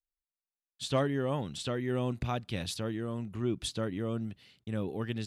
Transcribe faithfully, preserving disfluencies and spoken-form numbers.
Start your own. Start your own podcast. Start your own group. Start your own, you know, organization.